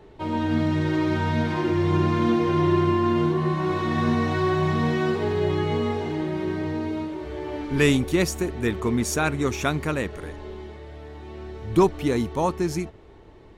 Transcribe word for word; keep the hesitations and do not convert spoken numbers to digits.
Le inchieste del commissario Sciancalepre. Doppia ipotesi